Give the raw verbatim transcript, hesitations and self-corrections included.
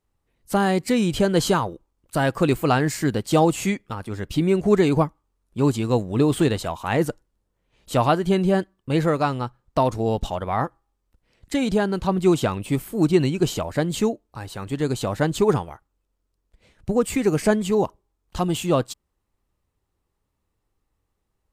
在这一天的下午，在克利夫兰市的郊区啊，就是贫民窟这一块，有几个五六岁的小孩子。小孩子天天没事干啊，到处跑着玩。这一天呢，他们就想去附近的一个小山丘，哎，想去这个小山丘上玩。不过去这个山丘啊，他们需要